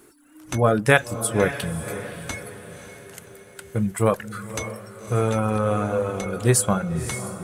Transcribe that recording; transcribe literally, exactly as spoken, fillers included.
While that is working, you can drop uh, this one.